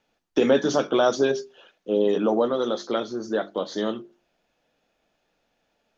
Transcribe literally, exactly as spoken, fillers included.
te metes a clases, eh, lo bueno de las clases de actuación